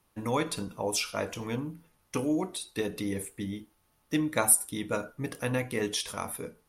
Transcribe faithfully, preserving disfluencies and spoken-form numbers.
erneuten Ausschreitungen droht der DFB dem Gastgeber mit einer Geldstrafe.